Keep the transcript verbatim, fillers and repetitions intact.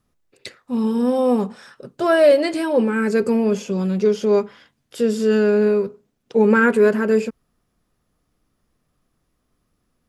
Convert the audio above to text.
哦，对，那天我妈还在跟我说呢，就说就是我妈觉得她的胸